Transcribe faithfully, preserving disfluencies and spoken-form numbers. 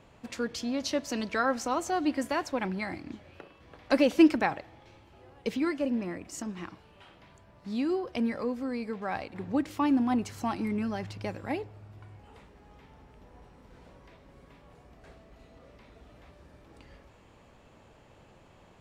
tortilla chips and a jar of salsa? Because that's what I'm hearing. Okay, think about it. If you were getting married somehow, you and your overeager bride would find the money to flaunt your new life together, right?